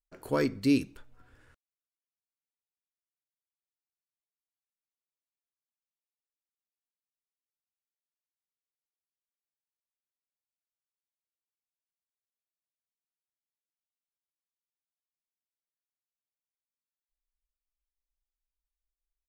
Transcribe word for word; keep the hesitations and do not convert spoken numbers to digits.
quite deep.